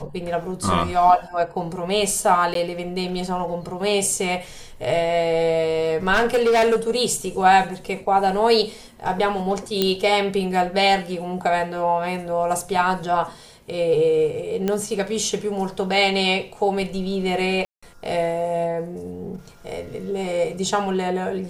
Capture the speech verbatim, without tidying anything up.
quindi la produzione di Ah, olio è compromessa, le, le vendemmie sono compromesse, eh, ma anche a livello turistico, eh, perché qua da noi abbiamo molti camping, alberghi, comunque avendo, avendo la spiaggia, e non si capisce più molto bene come dividere ehm, eh, le- diciamo le- le-